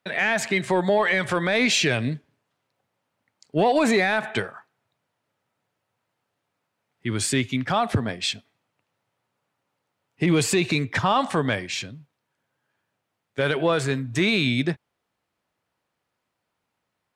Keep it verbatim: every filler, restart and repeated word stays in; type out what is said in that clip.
asking for more information, what was he after? He was seeking confirmation. He was seeking confirmation that it was indeed